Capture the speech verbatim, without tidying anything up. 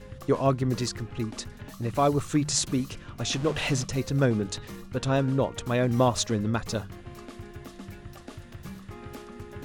Your argument is complete, and if I were free to speak, I should not hesitate a moment, but I am not my own master in the matter.